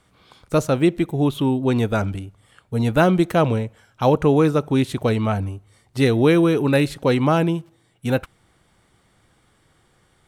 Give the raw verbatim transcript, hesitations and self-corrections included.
Sasa vipi kuhusu wenye dhambi? Wenye dhambi kamwe hawatoweza kuishi kwa imani. Je, wewe unaishi kwa imani? Inatu...